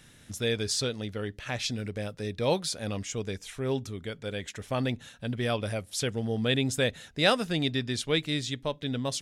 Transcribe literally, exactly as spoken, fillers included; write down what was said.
There, they're certainly very passionate about their dogs, and I'm sure they're thrilled to get that extra funding and to be able to have several more meetings there. The other thing you did this week is you popped into Muswellbrook